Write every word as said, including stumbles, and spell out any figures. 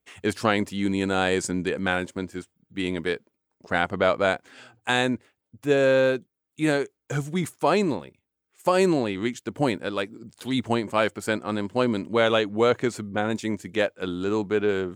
is trying to unionize, and the management is being a bit crap about that. And the, you know, have we finally, finally reached the point at like three point five percent unemployment where like workers are managing to get a little bit of